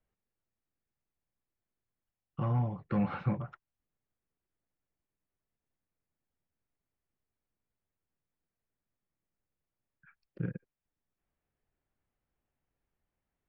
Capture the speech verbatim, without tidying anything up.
哦，懂了懂了。对，